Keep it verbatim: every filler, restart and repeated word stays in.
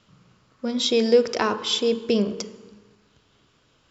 When she looked up, she beamed.